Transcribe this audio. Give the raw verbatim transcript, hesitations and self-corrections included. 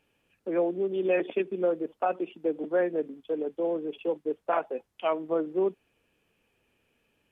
reuniunile șefilor de state și de guverne din cele douăzeci și opt de state. Am văzut